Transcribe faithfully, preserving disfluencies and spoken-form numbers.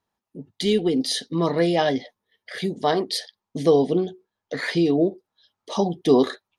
Duwynt moreau, rhywfaint, ddwfn, rhyw, powdwr.